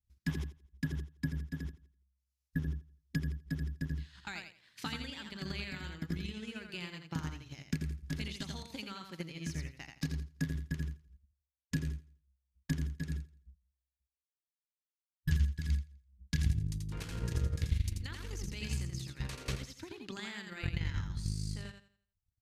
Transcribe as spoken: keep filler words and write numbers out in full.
All right, finally, I'm going to layer on a really organic body hit. Finish the whole thing off with an insert effect. Now for this bass instrument. It's pretty bland right now, so